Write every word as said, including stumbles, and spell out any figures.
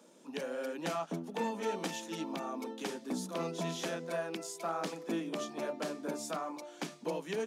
Nie, nie, w głowie myśli mam, kiedy skończy się ten stan, gdy już nie będę sam. Bo wie